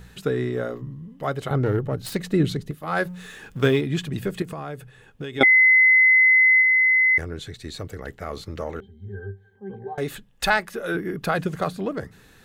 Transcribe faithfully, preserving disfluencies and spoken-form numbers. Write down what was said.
They, uh, by the time they're about sixty or sixty-five, they it used to be fifty-five. They get one hundred sixty something like thousand dollars a year for life tax uh, tied to the cost of living.